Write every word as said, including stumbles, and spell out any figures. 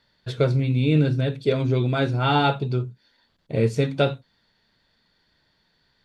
com as meninas, né? Porque é um jogo mais rápido, é, sempre tá